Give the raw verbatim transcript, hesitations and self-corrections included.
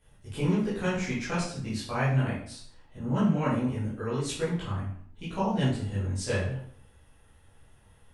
The king of the country trusted these five knights, and one morning in the early springtime he called them to him and said,